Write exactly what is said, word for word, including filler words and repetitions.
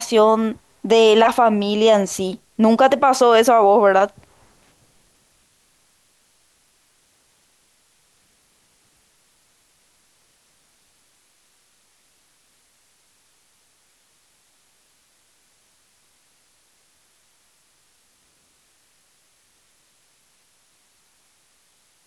de la familia en sí. Nunca te pasó eso a vos, ¿verdad?